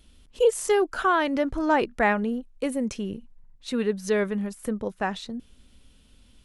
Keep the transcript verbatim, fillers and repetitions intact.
"He's so kind and polite, Brownie, isn't he?" she would observe in her simple fashion.